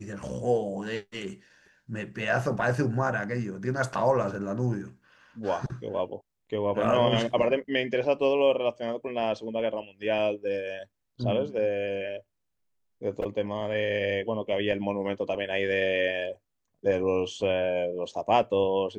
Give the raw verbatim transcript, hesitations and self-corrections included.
Y dices, joder, me pedazo, parece un mar aquello. Tiene hasta olas el Danubio. Buah, qué guapo. Qué guapo. Claro, no, no, aparte me interesa todo lo relacionado con la Segunda Guerra Mundial, de, ¿sabes? Mm. De, de todo el tema de, bueno, que había el monumento también ahí de, de los, eh, los zapatos.